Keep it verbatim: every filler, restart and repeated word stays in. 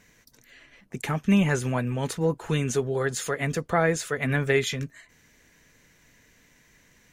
The company has won multiple Queen's Awards for Enterprise for Innovation